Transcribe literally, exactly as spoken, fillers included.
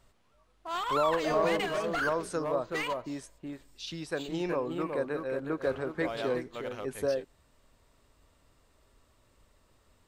Lol, lol, lol, Silva. He's, he's, she's an emo. Look at her, uh, look at her picture. It's a.